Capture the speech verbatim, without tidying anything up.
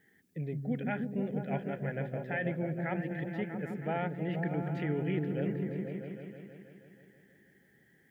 In den Gutachten und auch nach meiner Verteidigung kam die Kritik, es war nicht genug Theorie drin.